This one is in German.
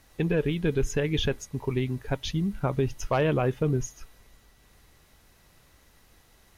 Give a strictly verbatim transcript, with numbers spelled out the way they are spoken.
In der Rede des sehr geschätzten Kollegen Kacin habe ich zweierlei vermisst.